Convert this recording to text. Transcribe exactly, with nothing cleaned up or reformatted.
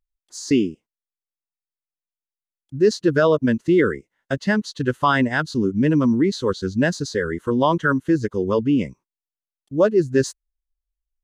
C. This development theory attempts to define absolute minimum resources necessary for long-term physical well-being. What is this